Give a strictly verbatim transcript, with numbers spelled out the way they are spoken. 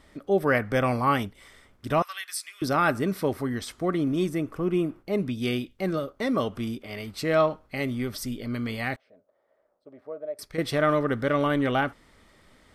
over at BetOnline. Get all the latest news, odds, info for your sporting needs, including N B A, M L B, N H L, and U F C M M A action. So before the next pitch, head on over to BetOnline your laptop.